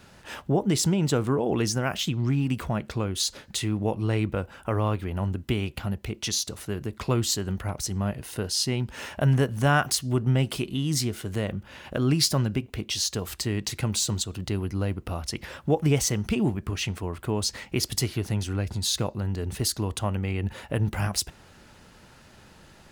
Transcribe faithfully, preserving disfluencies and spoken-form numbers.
What this means overall is they're actually really quite close to what Labour are arguing on the big kind of picture stuff. They're, they're closer than perhaps they might have first seem, and that that would make it easier for them, at least on the big picture stuff, to, to come to some sort of deal with the Labour Party. What the S N P will be pushing for, of course, is particular things relating to Scotland and fiscal autonomy and, and perhaps...